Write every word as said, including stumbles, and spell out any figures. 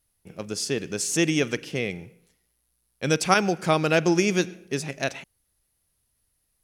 of the city, the city of the king. And the time will come, and I believe it is at hand,